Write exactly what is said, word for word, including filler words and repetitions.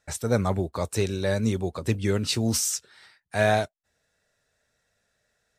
leste denne boka til, nye boka til Bjørn Kjos. Eh,